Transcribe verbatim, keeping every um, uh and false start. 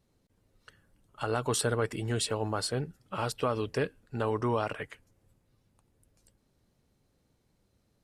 Halako zerbait inoiz egon bazen, ahaztua dute nauruarrek.